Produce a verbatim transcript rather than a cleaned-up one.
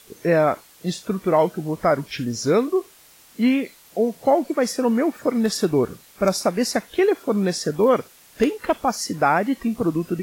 é, estrutural que eu vou estar utilizando e ou qual que vai ser o meu fornecedor, para saber se aquele fornecedor tem capacidade, tem produto de